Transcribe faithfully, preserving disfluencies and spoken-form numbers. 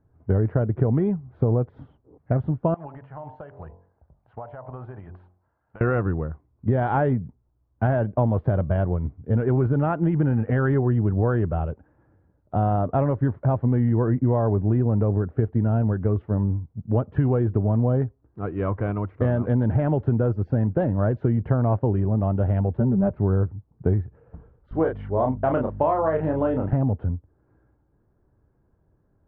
They already tried to kill me, so let's have some fun. We'll get you home safely. Just watch out for those idiots. They're everywhere. Yeah, I I had almost had a bad one. And it was not even in an area where you would worry about it. Uh, I don't know if you're how familiar you are, you are with Leland over at fifty-nine, where it goes from one, two ways to one way. Uh, yeah, okay, I know what you're talking and, about. And then Hamilton does the same thing, right? So you turn off of Leland onto Hamilton, and that's where they switch. Well, I'm, I'm in the far right-hand lane on Hamilton.